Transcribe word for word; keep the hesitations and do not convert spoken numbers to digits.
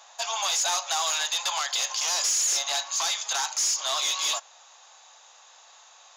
album mo is out now already in the market. Yes. And it had five tracks. No, you, you